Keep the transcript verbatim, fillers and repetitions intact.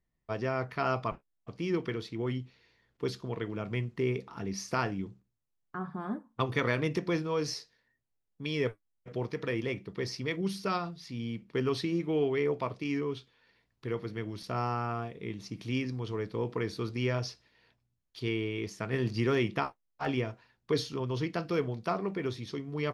vaya a cada par- partido, pero sí voy pues como regularmente al estadio, Ajá. aunque realmente pues no es mi de- deporte predilecto, pues sí me gusta, sí pues lo sigo, veo partidos, pero pues me gusta el ciclismo, sobre todo por estos días que están en el Giro de Italia, pues no, no soy tanto de montarlo, pero sí soy muy